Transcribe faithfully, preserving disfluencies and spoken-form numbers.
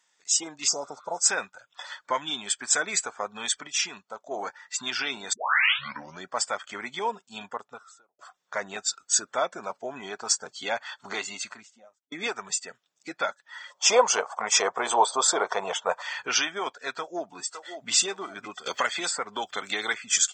семь десятых процента. По мнению специалистов, одной из причин такого снижения субсидированной поставки в регион импортных сыров. Конец цитаты, напомню, это статья в газете «Крестьянские ведомости». Итак, чем же, включая производство сыра, конечно, живет эта область? Беседу ведут профессор, доктор географических